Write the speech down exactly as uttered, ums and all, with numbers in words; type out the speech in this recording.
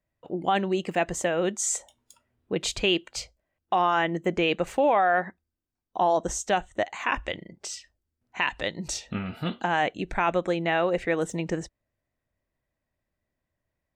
one week of episodes, which taped on the day before all the stuff that happened happened. Mm-hmm. Uh, you probably know if you're listening to this.